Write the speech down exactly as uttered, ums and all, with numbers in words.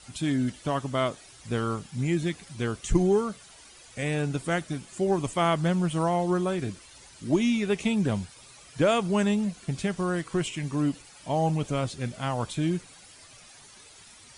to talk about their music, their tour, and the fact that four of the five members are all related. We the Kingdom, Dove-winning contemporary Christian group, on with us in hour two.